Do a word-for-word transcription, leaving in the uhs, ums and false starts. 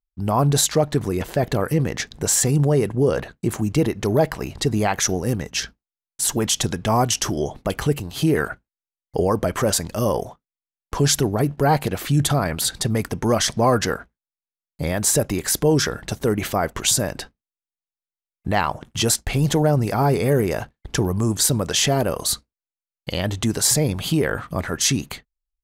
non-destructively affect our image the same way it would if we did it directly to the actual image. Switch to the Dodge tool by clicking here, or by pressing O. Push the right bracket a few times to make the brush larger, and set the exposure to thirty-five percent. Now, just paint around the eye area to remove some of the shadows, and do the same here on her cheek.